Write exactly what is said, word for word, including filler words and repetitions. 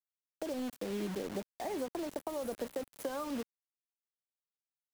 diferença aí, de, de, é exatamente, você falou da percepção de